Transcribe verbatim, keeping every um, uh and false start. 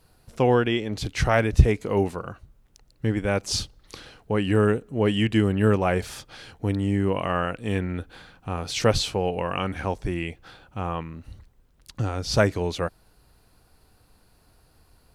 authority and to try to take over. Maybe that's what you're what you do in your life when you are in uh, stressful or unhealthy um, uh, cycles or